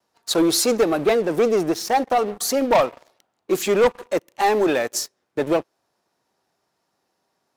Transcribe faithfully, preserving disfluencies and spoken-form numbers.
So you see them again, David is the central symbol. If you look at amulets that were